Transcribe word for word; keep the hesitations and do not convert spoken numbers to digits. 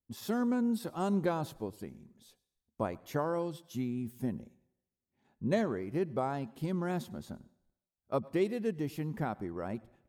Sermons on Gospel Themes by Charles G. Finney. Narrated by Kim Rasmussen. Updated edition copyright